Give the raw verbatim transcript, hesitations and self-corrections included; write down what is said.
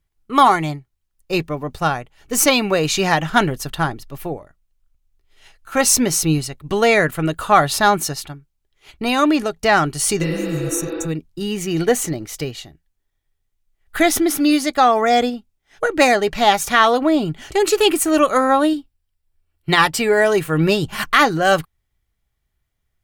"Morning," April replied, the same way she had hundreds of times before. Christmas music blared from the car sound system. Naomi looked down to see the radio set to an easy listening station. "Christmas music already? We're barely past Halloween. Don't you think it's a little early?" "Not too early for me. I love